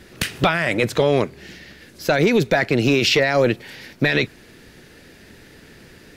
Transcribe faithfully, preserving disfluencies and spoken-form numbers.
Bang, it's gone. So he was back in here, showered, manic.